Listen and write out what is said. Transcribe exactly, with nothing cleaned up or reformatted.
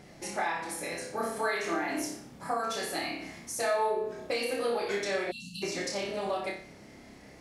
Practices, refrigerants, purchasing. So basically what you're doing is you're taking a look at